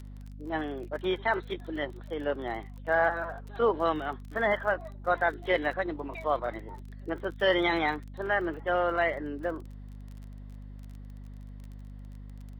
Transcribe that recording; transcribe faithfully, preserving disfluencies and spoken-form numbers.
ยังวันที่สามสิบพุ่นน่ะสิเริ่มใหญ่ก็สู้พร้อมเอาฉะนั้นให้เขาก็ตามเกณฑ์แล้วเขายังบ่มาสอบอันนี้เงินสดเซยยังยังฉะนั้นมันก็จะไล่เรื่อง